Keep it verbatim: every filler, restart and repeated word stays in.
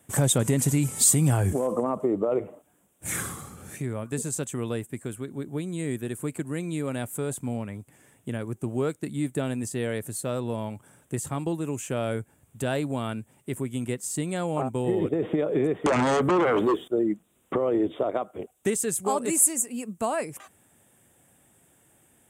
Coast Identity, Singo. Welcome up here, buddy. Phew, this is such a relief because we, we, we knew that if we could ring you on our first morning, you know, with the work that you've done in this area for so long, this humble little show, day one, if we can get Singo on uh, board. Is this the, is this the honourable or is this the pro you suck up in? This is, well, oh, this is you, both.